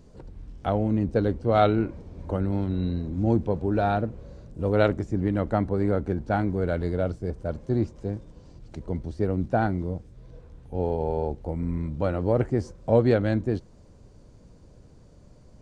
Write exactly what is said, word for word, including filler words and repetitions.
a un intelectual con un muy popular, lograr que Silvino Campo diga que el tango era alegrarse de estar triste, que compusiera un tango, o con, bueno, Borges, obviamente